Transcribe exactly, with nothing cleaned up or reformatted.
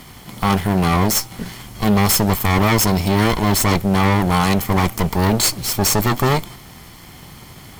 on her nose in most of the photos, and here there's like no line for like the bridge specifically.